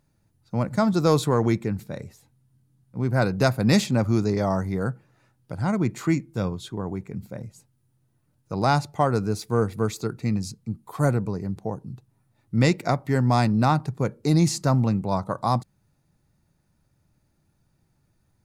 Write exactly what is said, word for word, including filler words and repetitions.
So when it comes to those who are weak in faith, we've had a definition of who they are here, but how do we treat those who are weak in faith? The last part of this verse, verse thirteen, is incredibly important. Make up your mind not to put any stumbling block or obstacle